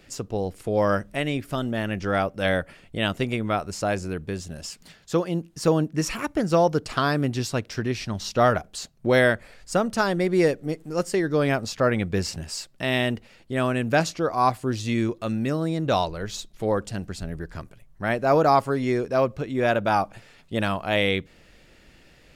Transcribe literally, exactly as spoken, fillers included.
Principle for any fund manager out there, you know, thinking about the size of their business. So in so in, this happens all the time in just like traditional startups, where sometime maybe a, let's say you're going out and starting a business, and you know an investor offers you a million dollars for ten percent of your company, right? That would offer you that would put you at about you know a